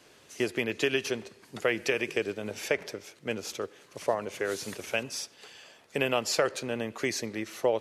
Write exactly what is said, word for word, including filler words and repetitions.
He has been a diligent, very dedicated and effective Minister for Foreign Affairs and Defence in an uncertain and increasingly fraught